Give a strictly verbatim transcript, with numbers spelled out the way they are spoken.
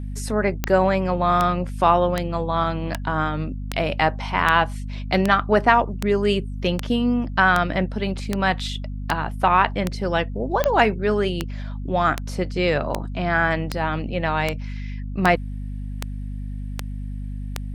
sort of going along, following along um, a, a path, and not without really thinking um, and putting too much uh, thought into like, well, what do I really want to do? And um, you know, I my